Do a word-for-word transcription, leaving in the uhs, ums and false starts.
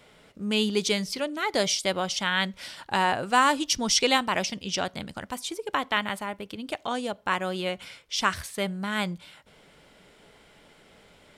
میل جنسی رو نداشته باشن و هیچ مشکلی هم براشون ایجاد نمیکنه. پس چیزی که باید در نظر بگیرین که آیا برای شخص من